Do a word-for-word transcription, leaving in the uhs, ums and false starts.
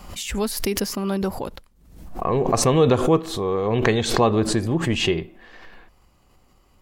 Из чего состоит основной доход? Основной доход, он, конечно, складывается из двух вещей.